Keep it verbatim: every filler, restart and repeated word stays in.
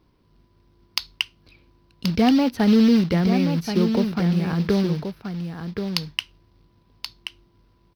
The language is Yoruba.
ìdá mẹ́ta nínú ìdá mẹ́rin tí ọgọ́fà ní àádọ́rùn-ún.